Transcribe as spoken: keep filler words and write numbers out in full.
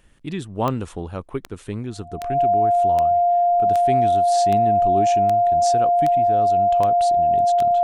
It is wonderful how quick the fingers of the printer boy fly, but the fingers of sin and pollution can set up fifty thousand types in an instant.